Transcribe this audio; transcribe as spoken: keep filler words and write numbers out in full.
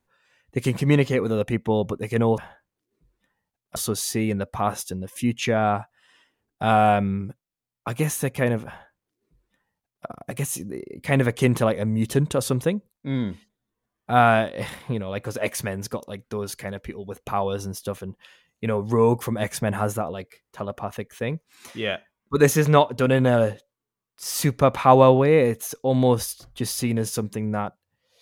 they can communicate with other people, but they can also see in the past and the future. Um, I guess they're kind of, I guess kind of akin to like a mutant or something. Mm. Uh, you know, like because X-Men's got like those kind of people with powers and stuff, and you know, Rogue from X-Men has that like telepathic thing. Yeah, but this is not done in a superpower way. It's almost just seen as something that